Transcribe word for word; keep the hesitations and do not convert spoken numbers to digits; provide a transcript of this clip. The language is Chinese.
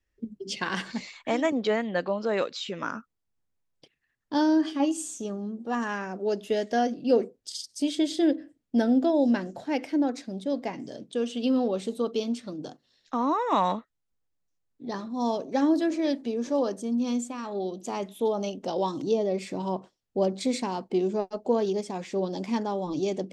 差。哎，那你觉得你的工作有趣吗？嗯，还行吧。我觉得有，其实是能够蛮快看到成就感的，就是因为我是做编程的。哦，然后，然后就是比如说我今天下午在做那个网页的时候，我至少比如说过一个小时，我能看到网页的